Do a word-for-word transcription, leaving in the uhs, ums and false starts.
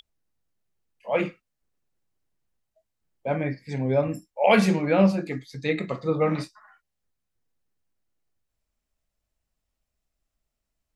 Ay, espérame, es que se me olvidaron. Ay, se me olvidaron, o sea, que se tenía que partir los brownies.